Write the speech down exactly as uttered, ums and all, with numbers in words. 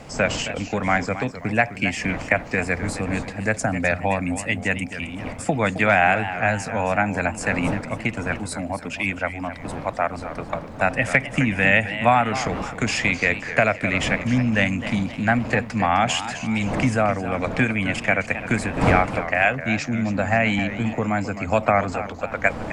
es önkormányzatot, hogy legkésőbb kétezer-huszonöt. december harmincegyedikéig fogadja el ez a rendelet szerint a kétezer-huszonhatos évre vonatkozó határozatokat. Tehát effektíve városok, községek, települések, mindenki nem tett mást, mint kizárólag a törvényes keretek között jártak el, és úgymond a helyi önkormányzati határozatokat, a